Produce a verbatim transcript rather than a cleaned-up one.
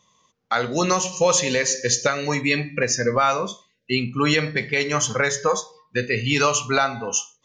Algunos fósiles están muy bien preservados e incluyen pequeños restos de tejidos blandos.